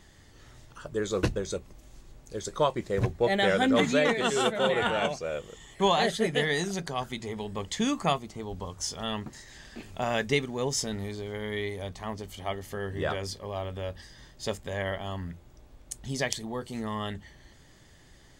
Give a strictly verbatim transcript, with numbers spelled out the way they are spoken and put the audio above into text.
There's a there's a there's a coffee table book and there that Jose can do the photographs of it. Well, actually, there is a coffee table book, two coffee table books. Um, uh, David Wilson, who's a very uh, talented photographer who yeah. does a lot of the stuff there. Um, he's actually working on